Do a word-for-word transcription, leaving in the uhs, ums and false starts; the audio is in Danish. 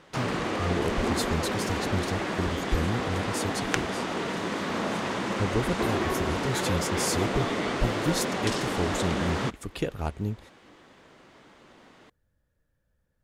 Den svenske statsminister Olof Palme i nitten seksogfirs. Og hvorfor drev efterretningstjenesten Säpo bevidst efterforskningen i en helt forkert retning